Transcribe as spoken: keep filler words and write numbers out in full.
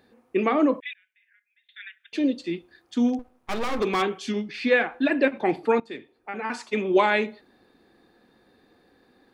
In my own opinion, they have missed an opportunity to allow the man to share. Let them confront him and ask him why